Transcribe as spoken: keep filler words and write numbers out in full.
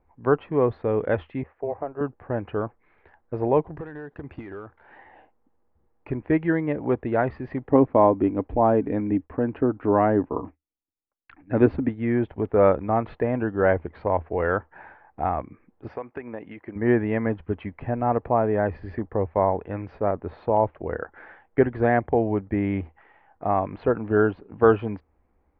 Virtuoso S G four hundred printer as a local printer computer, configuring it with the I C C profile being applied in the printer driver. Now this will be used with a non-standard graphic software, um, something that you can mirror the image, but you cannot apply the I C C profile inside the software. A good example would be um, certain vers versions